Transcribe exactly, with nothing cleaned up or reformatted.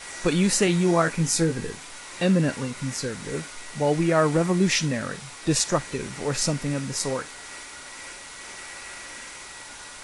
But you say you are conservative, eminently conservative, while we are revolutionary, destructive, or something of the sort.